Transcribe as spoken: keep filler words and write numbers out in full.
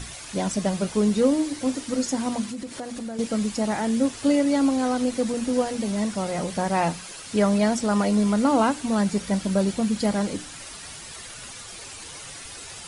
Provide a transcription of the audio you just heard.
yang sedang berkunjung untuk berusaha menghidupkan kembali pembicaraan nuklir yang mengalami kebuntuan dengan Korea Utara. Pyongyang selama ini menolak melanjutkan kembali pembicaraan itu.